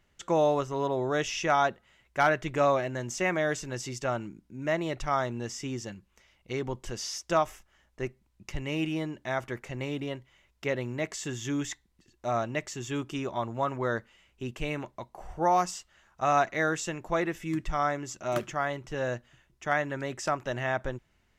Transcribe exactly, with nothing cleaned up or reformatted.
goal was a little wrist shot, got it to go, and then Sam Ersson, as he's done many a time this season, able to stuff the Canadian after Canadian, getting Nick Suzuki, uh, Nick Suzuki on one where he came across uh, Ersson quite a few times, uh, trying to trying to make something happen.